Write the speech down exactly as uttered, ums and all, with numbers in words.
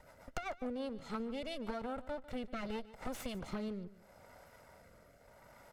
उनी भङ्गेरी गरुडको कृपाले खुसी भइन्।